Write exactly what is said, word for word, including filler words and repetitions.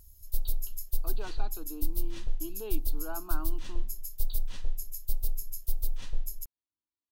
Ọjọ́ Saturday ní ilé ìtura máa ń kún.